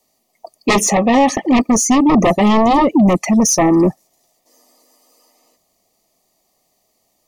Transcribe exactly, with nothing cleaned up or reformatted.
Il s'avère impossible de réunir une telle somme.